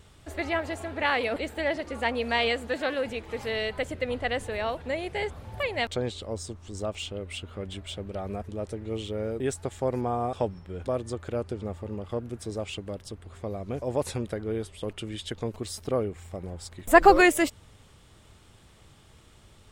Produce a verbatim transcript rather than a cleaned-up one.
Stwierdziłam, że jestem w raju. Jest tyle rzeczy za nim, jest dużo ludzi, którzy też się tym interesują. No i to jest fajne. Część osób zawsze przychodzi przebrana, dlatego że jest to forma hobby. Bardzo kreatywna forma hobby, co zawsze bardzo pochwalamy. Owocem tego jest oczywiście konkurs strojów fanowskich. Za kogo jesteś